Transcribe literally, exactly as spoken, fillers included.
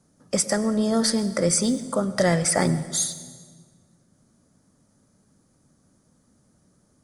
Están unidos entre sí con travesaños.